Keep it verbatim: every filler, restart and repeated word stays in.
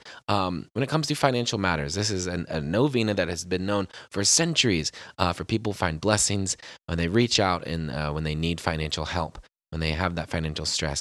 Um, when it comes to financial matters, this is an, a novena that has been known for centuries uh, for people find blessings when they reach out and uh, when they need financial help, when they have that financial stress.